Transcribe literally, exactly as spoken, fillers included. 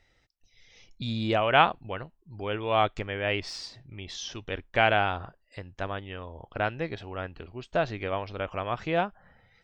Y ahora, bueno, vuelvo a que me veáis mi super cara en tamaño grande, que seguramente os gusta. Así que vamos otra vez con la magia.